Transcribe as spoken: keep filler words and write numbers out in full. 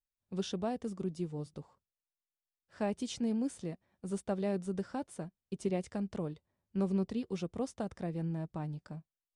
вышибает из груди воздух. Хаотичные мысли заставляют задыхаться и терять контроль, но внутри уже просто откровенная паника.